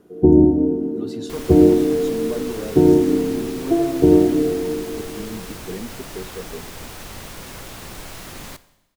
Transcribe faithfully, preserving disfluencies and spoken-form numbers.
Los isótopos son particulares que tienen diferente peso atómico.